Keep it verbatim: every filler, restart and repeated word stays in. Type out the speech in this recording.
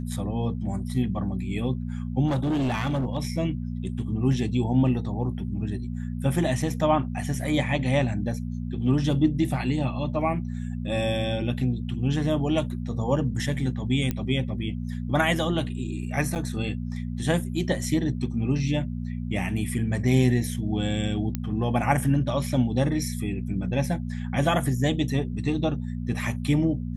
الاتصالات، مهندسين البرمجيات، هم دول اللي عملوا اصلا التكنولوجيا دي، وهم اللي طوروا التكنولوجيا دي. ففي الاساس طبعا اساس اي حاجه هي الهندسه. التكنولوجيا بتضيف عليها اه طبعا، آه لكن التكنولوجيا زي ما بقول لك تطورت بشكل طبيعي طبيعي طبيعي. طب انا عايز اقول لك إيه، عايز اسالك سؤال، انت شايف ايه تاثير التكنولوجيا يعني في المدارس و- والطلاب؟ انا عارف ان انت اصلا مدرس في في المدرسه، عايز اعرف ازاي بت- بتقدر تتحكموا